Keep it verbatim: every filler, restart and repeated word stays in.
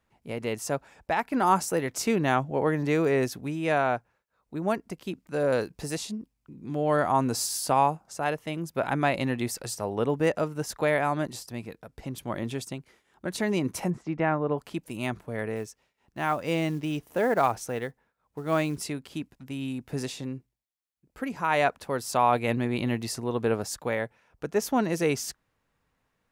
Yeah, I did. So back in oscillator two now, what we're going to do is we uh, we want to keep the position more on the saw side of things, but I might introduce just a little bit of the square element just to make it a pinch more interesting. I'm going to turn the intensity down a little, keep the amp where it is. Now in the third oscillator, we're going to keep the position pretty high up towards saw again, maybe introduce a little bit of a square. But this one is a